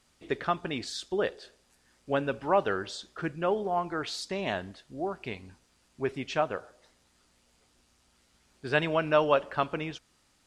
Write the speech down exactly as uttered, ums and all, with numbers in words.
The company split when the brothers could no longer stand working with each other. Does anyone know what companies